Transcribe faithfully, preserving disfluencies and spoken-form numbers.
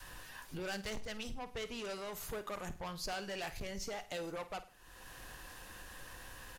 Durante este mismo periodo fue corresponsal de la agencia Europa